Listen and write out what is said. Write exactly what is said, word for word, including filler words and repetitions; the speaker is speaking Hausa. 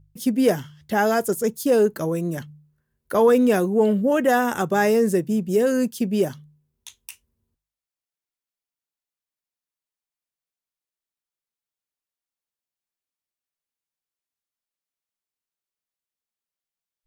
Kibiya ta ratsa tsakiyar ƙawanya. Ƙawanya ruwan hoda a bayan zabibiyar kibiya.